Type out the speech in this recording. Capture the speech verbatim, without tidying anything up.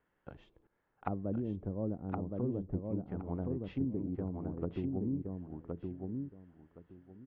داشت. اولی انتقال عناصر و تکنیک هنر چین به ایران بود و دومی